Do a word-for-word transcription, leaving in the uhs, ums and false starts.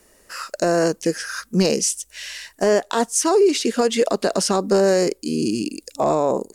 tych miejsc. A co jeśli chodzi o te osoby i o